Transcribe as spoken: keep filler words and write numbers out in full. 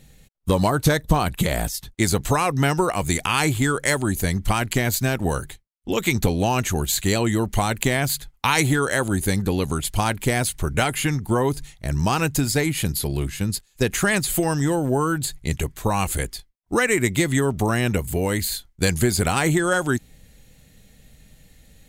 The MarTech Podcast is a proud member of the I Hear Everything Podcast Network. Looking to launch or scale your podcast? I Hear Everything delivers podcast production, growth, and monetization solutions that transform your words into profit. Ready to give your brand a voice? Then visit I Hear Everything.